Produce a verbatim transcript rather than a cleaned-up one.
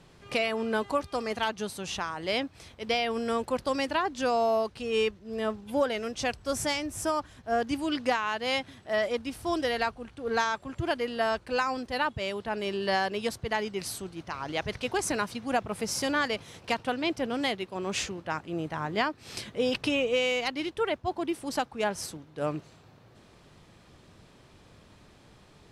che è un cortometraggio sociale ed è un cortometraggio che vuole in un certo senso eh, divulgare eh, e diffondere la, cultu la cultura del clown terapeuta nel, negli ospedali del sud Italia, perché questa è una figura professionale che attualmente non è riconosciuta in Italia e che eh, addirittura è poco diffusa qui al sud.